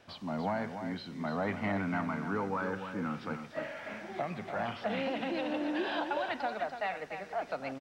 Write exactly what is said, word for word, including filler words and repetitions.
My wife uses my right hand, and now my real wife, you know, it's like, I'm depressed. I want to talk about Saturday because that's something